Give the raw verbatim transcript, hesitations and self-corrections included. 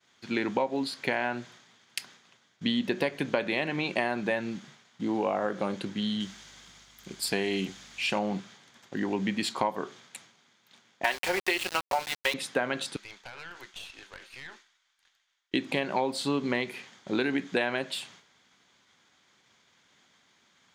little bubbles can be detected by the enemy, and then you are going to be, let's say, shown, or you will be discovered. And cavitation not only makes damage to the impeller, which is right here, it can also make a little bit damage